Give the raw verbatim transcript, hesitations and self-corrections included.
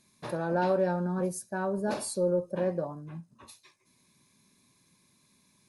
La laurea honoris causa solo tre donne.